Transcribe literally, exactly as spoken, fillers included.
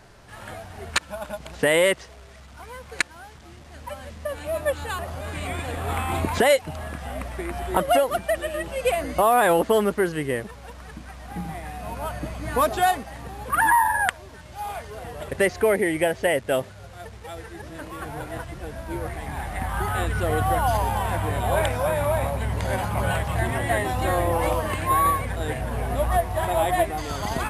Say it. I have to like, say it. I'm filming. All right, we'll film the frisbee game. Watching. If they score here, you gotta say it though. And so it's and so like, I get on the other side.